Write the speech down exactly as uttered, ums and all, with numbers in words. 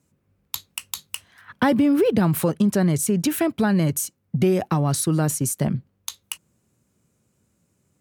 I been read am for internet say different planets dey our solar system.